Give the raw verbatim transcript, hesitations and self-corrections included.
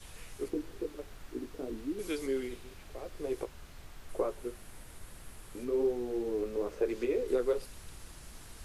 Eu sei que ele caiu em dois mil e vinte e quatro, né? Então, quatro no, na Série B, e agora